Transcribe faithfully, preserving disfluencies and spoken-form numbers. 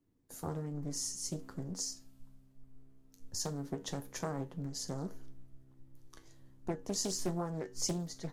following this sequence, some of which I've tried myself, but this is the one that seems to